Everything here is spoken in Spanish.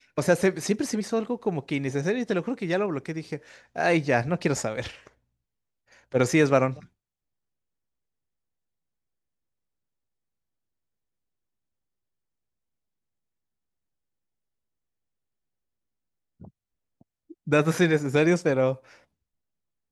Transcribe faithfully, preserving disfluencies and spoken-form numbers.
O sea, se- siempre se me hizo algo como que innecesario y te lo juro que ya lo bloqueé. Dije, ay, ya, no quiero saber. Pero sí es varón. Datos innecesarios, pero